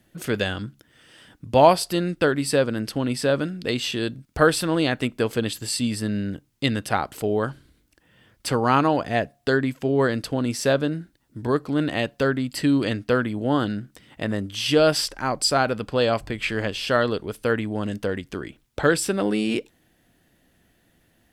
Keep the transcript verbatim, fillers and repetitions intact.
for them. Boston, thirty-seven and twenty-seven. They should, personally, I think they'll finish the season in the top four. Toronto at thirty-four and twenty-seven. Brooklyn at thirty-two and thirty-one. And then just outside of the playoff picture has Charlotte with thirty-one and thirty-three. Personally,